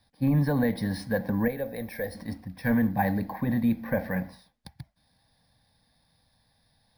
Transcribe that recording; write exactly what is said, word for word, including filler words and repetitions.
Keynes alleges that the rate of interest is determined by liquidity preference.